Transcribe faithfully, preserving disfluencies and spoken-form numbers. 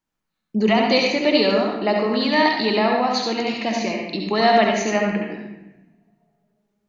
Durante este periodo, la comida y el agua suelen escasear y puede aparecer hambruna.